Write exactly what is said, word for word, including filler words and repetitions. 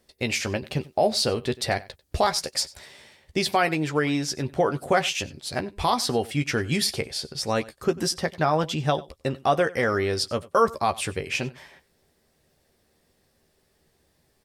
instrument can also detect plastics. These findings raise important questions and possible future use cases, like could this technology help in other areas of Earth observation